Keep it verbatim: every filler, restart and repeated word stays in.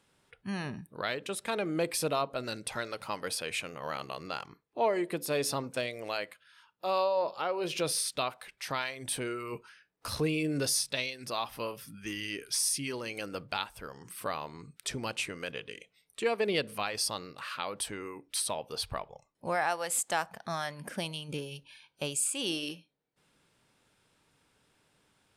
Mm. Right? Just kind of mix it up and then turn the conversation around on them. Or you could say something like, oh, I was just stuck trying to clean the stains off of the ceiling in the bathroom from too much humidity. Do you have any advice on how to solve this problem? Or I was stuck on cleaning the A C